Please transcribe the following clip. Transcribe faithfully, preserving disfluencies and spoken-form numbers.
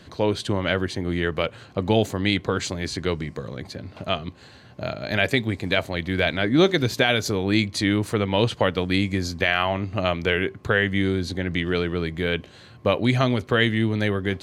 close to them every single year. But a goal for me personally is to go beat Burlington. Um, Uh, and I think we can definitely do that. Now, you look at the status of the league, too. For the most part, the league is down. Um, their Prairie View is going to be really, really good. But we hung with Prairie View when they were good,